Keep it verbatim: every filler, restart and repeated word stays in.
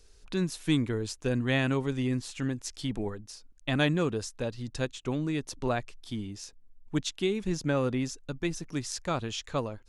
Captain's fingers then ran over the instrument's keyboards, and I noticed that he touched only its black keys, which gave his melodies a basically Scottish color.